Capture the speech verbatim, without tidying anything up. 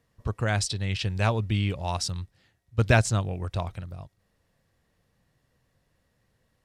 procrastination, that would be awesome. But that's not what we're talking about.